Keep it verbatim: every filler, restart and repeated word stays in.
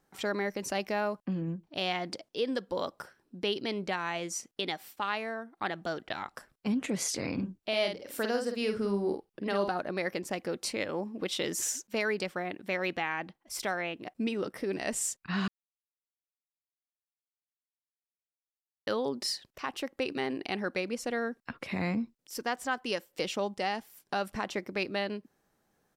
after American Psycho. Mm-hmm. And in the book, Bateman dies in a fire on a boat dock. Interesting. And for those of you who know about American Psycho two, which is very different, very bad, starring Mila Kunis, killed Patrick Bateman and her babysitter. Okay. So that's not the official death of Patrick Bateman.